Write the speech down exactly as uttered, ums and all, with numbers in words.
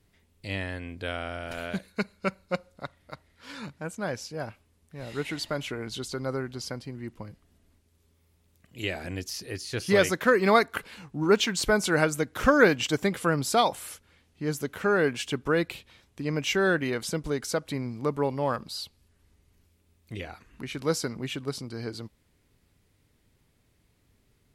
And uh, that's nice. Yeah. Yeah. Richard Spencer is just another dissenting viewpoint. Yeah. And it's, it's just, he like, has the courage. You know what? Richard Spencer has the courage to think for himself. He has the courage to break the immaturity of simply accepting liberal norms. Yeah. We should listen. We should listen to his